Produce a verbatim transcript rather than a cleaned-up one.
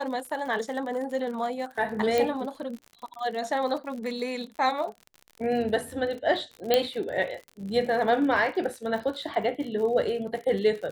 مثلًا علشان لمّا ننزل المَيّة، علشان فاهماكِ. لمّا نخرج بالنهار، عشان لمّا نخرج بالليل، فاهمة؟ إمم، بس ما نبقاش ماشي آآ دي تمام معاكِ، بس ما ناخدش حاجات اللي هو إيه، متكلفة.